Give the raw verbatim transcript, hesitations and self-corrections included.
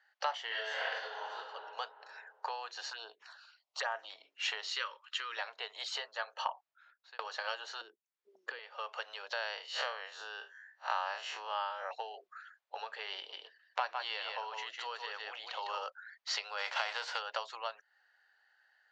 大学很闷，过后只是家里学校就两点一线这样跑，所以我想要就是可以和朋友在校园是啊书啊，然后我们可以半夜然后去做一些无厘头的行为，开着车到处乱。